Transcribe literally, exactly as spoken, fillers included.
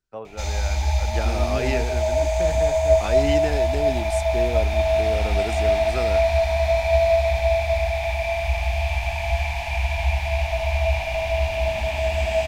Kalkar yani. Ya ayı. Ayı yine ne bileyim spreyi var, mutluyu aralarız yanımıza da.